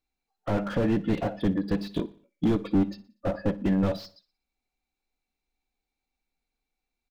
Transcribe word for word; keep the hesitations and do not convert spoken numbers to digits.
are credibly attributed to Euclid but have been lost.